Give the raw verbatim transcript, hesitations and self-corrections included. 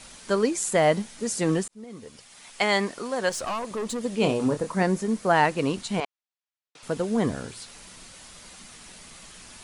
The least said, the soonest mended. And let us all go to the game with a crimson flag in each hand for the winners.